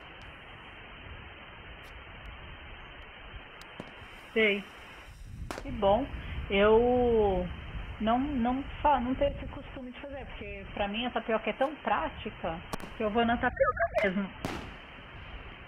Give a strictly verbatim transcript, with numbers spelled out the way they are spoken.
Sei. Que bom. Eu não, não, fa não tenho esse costume de fazer, porque pra mim a tapioca é tão prática que eu vou na tapioca mesmo.